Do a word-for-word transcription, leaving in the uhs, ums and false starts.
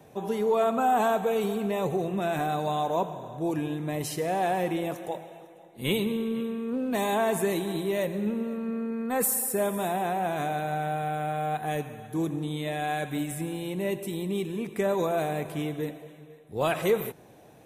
وما بينهما ورب المشارق إنا زينا السماء الدنيا بزينة الكواكب وحفظ